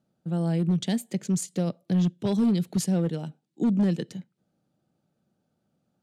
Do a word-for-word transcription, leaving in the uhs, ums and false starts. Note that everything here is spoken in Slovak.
jednu časť, tak som si to, že pol hodinu v kuse hovorila. Udneldete.